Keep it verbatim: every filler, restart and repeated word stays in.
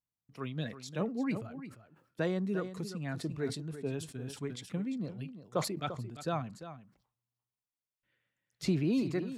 three minutes. Don't worry, Don't worry folks. They ended they up cutting ended out a bridge in the first verse, which conveniently got it back on the time. T V E didn't